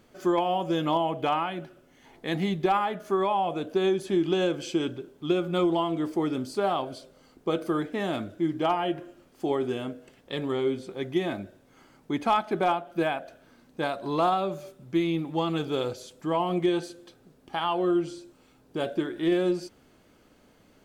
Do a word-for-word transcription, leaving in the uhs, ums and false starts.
For all, then all died. And he died for all, that those who live should live no longer for themselves, but for him who died for them and rose again. We talked about that, that love being one of the strongest powers that there is.